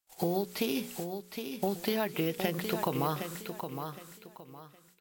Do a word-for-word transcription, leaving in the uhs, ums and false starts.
Og til, og til, og til har det tenkt å komme.